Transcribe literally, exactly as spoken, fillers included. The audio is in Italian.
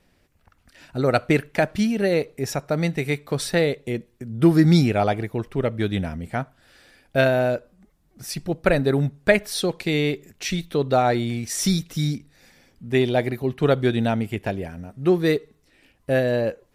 Allora, per capire esattamente che cos'è e dove mira l'agricoltura biodinamica, eh, si può prendere un pezzo che cito dai siti dell'agricoltura biodinamica italiana, dove eh,